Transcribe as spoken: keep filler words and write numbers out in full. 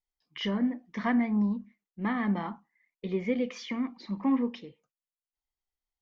John Dramani Mahama et les élections sont convoquées.